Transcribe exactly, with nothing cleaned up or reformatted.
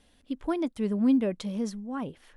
He pointed through the window to his wife,